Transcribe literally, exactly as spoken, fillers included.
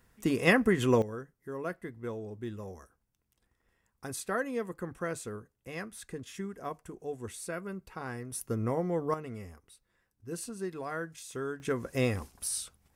The amperage lower, your electric bill will be lower. On starting of a compressor, amps can shoot up to over seven times the normal running amps. This is a large surge of amps.